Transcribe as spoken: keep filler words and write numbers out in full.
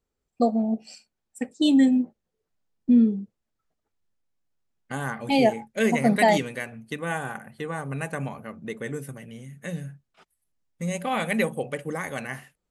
ลงสักที่นึงอืมอ่าโอเคให้แบบเอออย่างนั้นก็น่าสนใจดีเหมือนกันคิดว่าคิดว่ามันน่าจะเหมาะกับเด็กวัยรุ่นสมัยนี้เออยังไงก็งั้นเดี๋ยวผมไปธุระก่อนนะ